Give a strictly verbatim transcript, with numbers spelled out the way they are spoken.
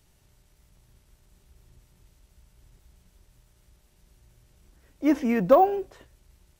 If you don't